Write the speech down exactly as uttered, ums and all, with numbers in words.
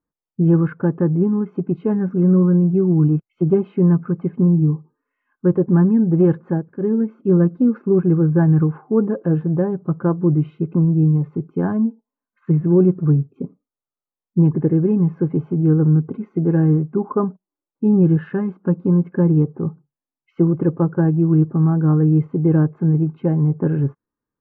Девушка отодвинулась и печально взглянула на Геули, сидящую напротив нее. В этот момент дверца открылась, и лакей услужливо замер у входа, ожидая, пока будущая княгиня Сатиани соизволит выйти. Некоторое время Софья сидела внутри, собираясь с духом и не решаясь покинуть карету. Все утро, пока Геули помогала ей собираться на венчальное торжество,